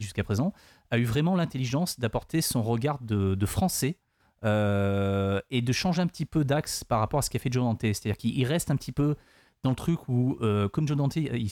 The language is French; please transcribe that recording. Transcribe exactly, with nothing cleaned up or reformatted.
jusqu'à présent, a eu vraiment l'intelligence d'apporter son regard de, de français euh, et de changer un petit peu d'axe par rapport à ce qu'a fait Joe Dante. C'est-à-dire qu'il reste un petit peu dans le truc où, euh, comme Joe Dante, il,